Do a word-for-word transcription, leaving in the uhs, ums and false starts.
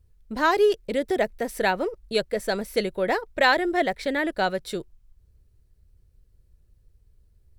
భారీ ఋతు రక్తస్రావం యొక్క సమస్యలు కూడా ప్రారంభ లక్షణాలు కావచ్చు.